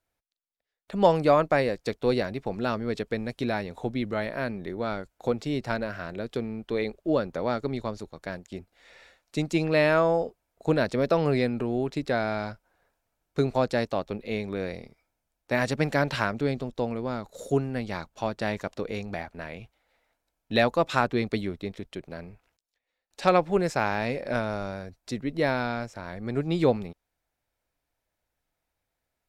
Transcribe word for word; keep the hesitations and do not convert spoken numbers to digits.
ถ้ามองย้อนไปจากตัวอย่างที่ผมเล่าไม่ว่าจะเป็นนักกีฬาอย่างโคบีไบรอันหรือว่าคนที่ทานอาหารแล้วจนตัวเองอ้วนแต่ว่าก็มีความสุขกับการกินจริงๆแล้วคุณอาจจะไม่ต้องเรียนรู้ที่จะพึงพอใจต่อตนเองเลยแต่อาจจะเป็นการถามตัวเองตรงๆเลยว่าคุณนะอยากพอใจกับตัวเองแบบไหนแล้วก็พาตัวเองไปอยู่ในจุดๆนั้นถ้าเราพูดในสายจิตวิทยาสายมนุษยนิยมอย่าง